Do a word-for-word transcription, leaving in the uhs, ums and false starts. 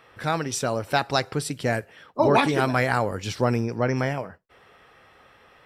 Comedy Cellar, Fat Black Pussycat, oh, working on my hour, just running running my hour.